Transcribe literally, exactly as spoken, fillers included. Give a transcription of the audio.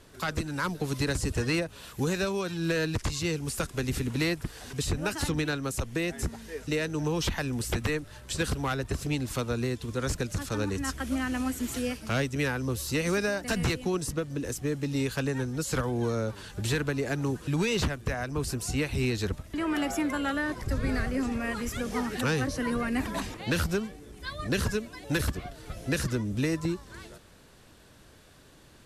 قاعدين نعمقوا في الدراسات هذيا، وهذا هو الاتجاه المستقبلي في البلاد باش نقصوا من المصبات لانه ماهوش حل مستدام، باش نخدموا على تثمين الفضلات ورسكله الفضلات. احنا قادمين على موسم سياحي. قادمين على الموسم السياحي، وهذا قد يكون سبب من الاسباب اللي خلينا نسرعوا بجربه، لانه الواجهه نتاع الموسم السياحي هي جربه. اليوم لابسين ظلالات كتبين عليهم دي سلوغون برشا اللي هو نخدم نخدم نخدم نخدم نخدم بلادي.